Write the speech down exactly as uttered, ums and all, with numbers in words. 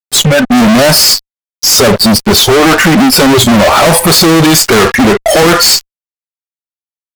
SMED B M S, substance disorder treatment centers, mental health facilities, therapeutic courts,